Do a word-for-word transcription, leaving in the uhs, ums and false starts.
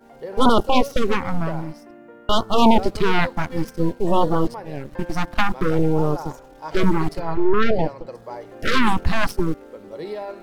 You need to see that amazed. You need to tear up that list and rewrite it out, because I can't find anyone else's handwriting on my list. I'm personally